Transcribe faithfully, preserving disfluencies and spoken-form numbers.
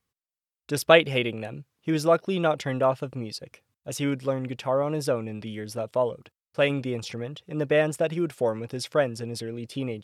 Despite hating them, he was luckily not turned off of music, as he would learn guitar on his own in the years that followed, playing the instrument in the bands that he would form with his friends in his early teenage